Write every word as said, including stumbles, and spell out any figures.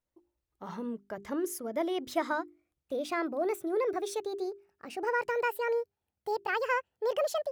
अहं कथं स्वदलेभ्यः तेषां बोनस् न्यूनं भविष्यतीति अशुभवार्तां दास्यामि? ते प्रायः निर्गमिष्यन्ति।